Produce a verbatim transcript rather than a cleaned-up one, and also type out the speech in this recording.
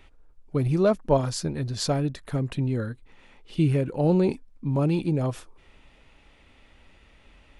When he left Boston and decided to come to New York, he had only money enough